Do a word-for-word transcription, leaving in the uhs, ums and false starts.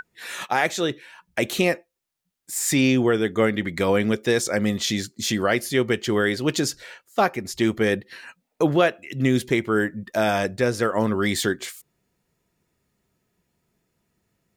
I actually, I can't see where they're going to be going with this. I mean, she's she writes the obituaries, which is fucking stupid. What newspaper uh, does their own research?